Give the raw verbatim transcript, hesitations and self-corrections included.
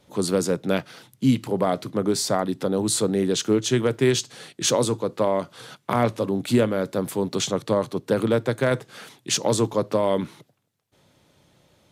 vezetne. Így próbáltuk meg összeállítani a huszonnégyes költségvetést, és azokat a általunk kiemelten fontosnak tartott területeket, és azokat a